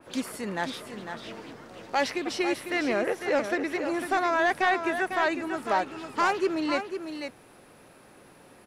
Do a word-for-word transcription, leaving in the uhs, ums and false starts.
Gitsinler. Gitsinler. Başka bir şey Başka istemiyoruz. Bir şey Yoksa bizim Yoksa insan olarak herkese saygımız var. Hangi millet? Hangi millet